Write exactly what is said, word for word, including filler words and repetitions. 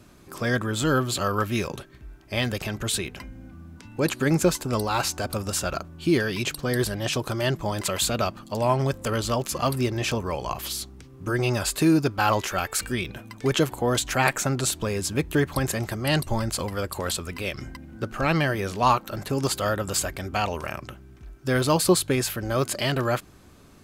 Declared reserves are revealed, and they can proceed. Which brings us to the last step of the setup. Here, each player's initial command points are set up along with the results of the initial roll-offs, bringing us to the battle track screen, which of course tracks and displays victory points and command points over the course of the game. The primary is locked until the start of the second battle round. There is also space for notes and a ref